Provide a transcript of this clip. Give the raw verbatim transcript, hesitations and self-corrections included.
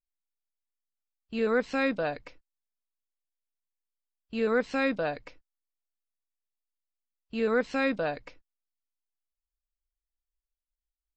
Europhobic, Europhobic, Europhobic.